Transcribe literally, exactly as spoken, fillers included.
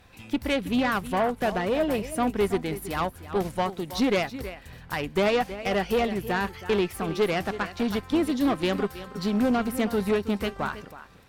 que previa a volta da eleição presidencial por voto direto. A ideia era realizar eleição direta a partir de quinze de novembro de mil novecentos e oitenta e quatro.